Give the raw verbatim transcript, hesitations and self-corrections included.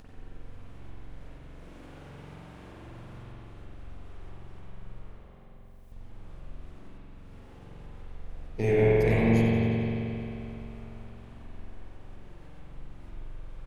Eu entendi.